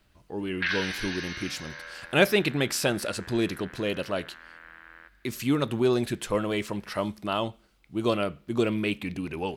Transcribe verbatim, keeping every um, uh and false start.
or we're going through with impeachment. And I think it makes sense as a political play that, like, if you're not willing to turn away from Trump now, we're gonna we're gonna make you do the vote.